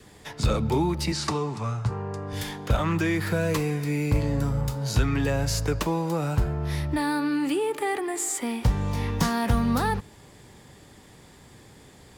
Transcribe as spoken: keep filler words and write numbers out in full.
Забуті слова, там дихає вільно земля степова. Нам вітер несе аромат.